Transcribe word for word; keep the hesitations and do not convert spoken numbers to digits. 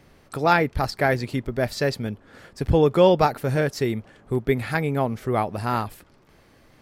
glide past Geyser keeper Beth Sesman to pull a goal back for her team, who had been hanging on throughout the half.